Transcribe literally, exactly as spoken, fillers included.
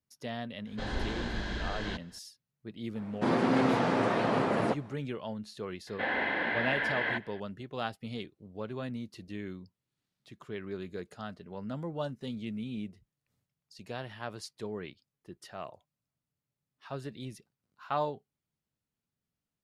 stand and engage with the audience with even more as you bring your own story. So when I tell people, when people ask me, hey, what do I need to do to create really good content? Well, number one thing you need is you got to have a story to tell. How's it easy? How